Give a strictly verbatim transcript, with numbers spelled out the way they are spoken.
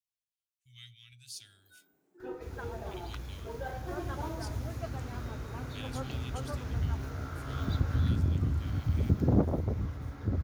who I wanted to serve, what do I know? And it's really interesting to go from areas like, okay,